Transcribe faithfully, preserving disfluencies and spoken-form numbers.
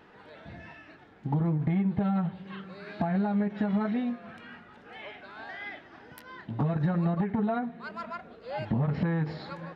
group D ता पहला match चल रही गर्जन नदी टोला वर्सेस